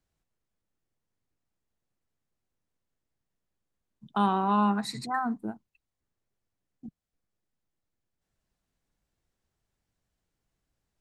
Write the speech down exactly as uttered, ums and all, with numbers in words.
哦，是这样子。